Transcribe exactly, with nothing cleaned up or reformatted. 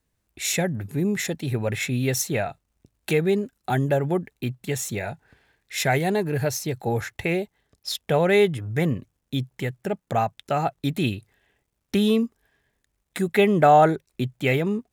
षड्विंशतिः वर्षीयस्य Kevin Underwood इत्यस्य शयनगृहस्य कोष्ठे storage bin इत्यत्र प्राप्ता इति टीम् क्युकेन्डाल् इत्ययम्